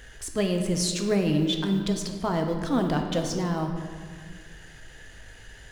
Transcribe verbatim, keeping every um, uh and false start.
Explains his strange, unjustifiable conduct just now.